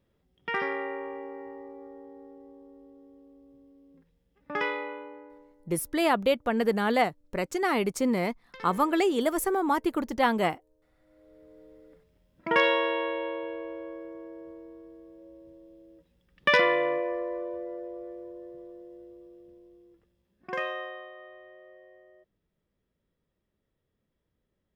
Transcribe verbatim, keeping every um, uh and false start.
Display update பண்ணதுனால பிரச்சனை ஆயிடுச்சுன்னு அவங்களே இலவசமா மாத்தி கொடுத்துட்டாங்க.